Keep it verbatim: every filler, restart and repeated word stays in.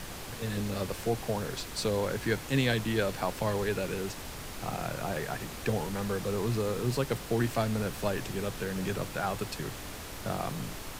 in uh, the Four Corners. So if you have any idea of how far away that is, uh, I, I don't remember, but it was a it was like a forty-five minute flight to get up there and to get up to altitude. Um,